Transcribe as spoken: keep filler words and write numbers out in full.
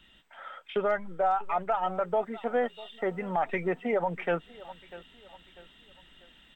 সুতরাং আমরা আন্ডারডগ হিসেবে সেদিন মাঠে গেছি এবং খেলছি